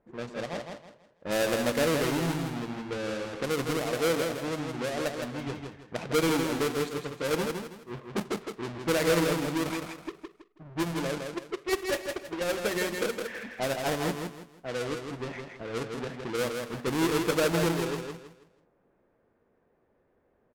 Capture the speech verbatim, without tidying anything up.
اسمها الصراحه. آه لما كانوا جايين من كانوا بيجيبوا عربيه بقفلهم اللي هو قال لك لما يجي بحضروا الانديه بوسط الصفاري طلع جاي الامير بيم العيال جامده جدا. انا انا انا وقفت ضحك انا وقفت ضحك اللي هو انت ليه انت بقى مين